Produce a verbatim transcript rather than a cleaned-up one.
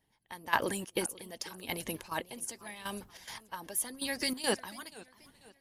And that link is in the Tell Me Anything Pod Instagram. Um, but send me your good news. I want to